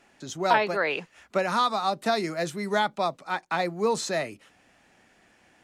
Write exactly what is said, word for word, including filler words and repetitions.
as well. I but, agree. But Hava, I'll tell you, as we wrap up, I, I will say,